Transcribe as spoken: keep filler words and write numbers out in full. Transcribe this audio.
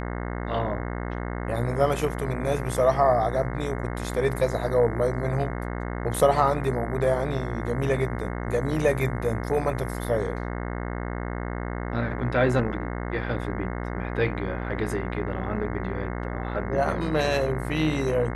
اه. يعني اللي انا شفته من الناس بصراحة عجبني، وكنت اشتريت كذا حاجة اونلاين منهم. وبصراحة عندي موجودة يعني جميلة جدا، جميلة جدا فوق ما انت تتخيل. انا كنت عايز المرجحة في البيت، محتاج حاجة زي كده، لو عندك فيديوهات او حد يا عم، بيعمل. في